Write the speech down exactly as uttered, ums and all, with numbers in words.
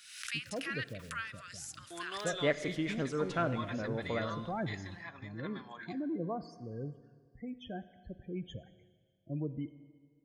Because of the Federal shutdown. The executioners are returning from their awful errand. Surprisingly, how many of us live paycheck to paycheck and would be